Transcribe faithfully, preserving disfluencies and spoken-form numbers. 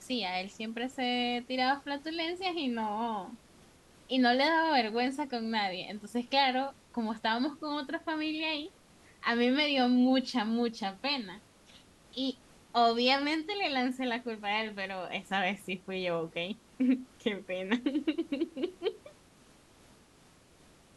Sí, a él siempre se tiraba flatulencias y no, y no le daba vergüenza con nadie. Entonces, claro, como estábamos con otra familia ahí, a mí me dio mucha, mucha pena. Y obviamente le lancé la culpa a él, pero esa vez sí fui yo, ¿ok? Qué pena.